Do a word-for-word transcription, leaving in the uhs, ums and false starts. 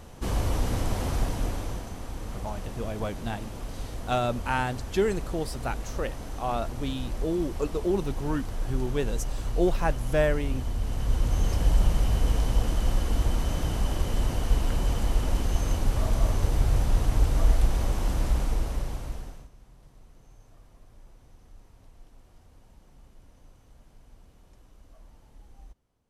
provider, who I won't name. Um, and during the course of that trip, uh, we all, all of the group who were with us, all had varying